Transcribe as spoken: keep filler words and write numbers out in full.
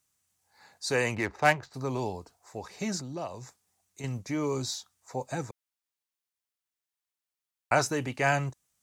saying, "Give thanks to the Lord, for his love endures forever." As they began